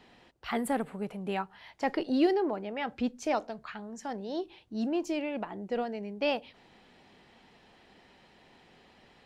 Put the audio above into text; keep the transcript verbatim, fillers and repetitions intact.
반사를 보게 된대요. 자, 그 이유는 뭐냐면 빛의 어떤 광선이 이미지를 만들어내는데